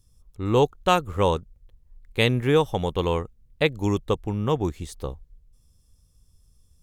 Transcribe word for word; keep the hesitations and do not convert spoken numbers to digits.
লোকতাক হ্ৰদ কেন্দ্ৰীয় সমতলৰ এক গুৰুত্বপূৰ্ণ বৈশিষ্ট্য।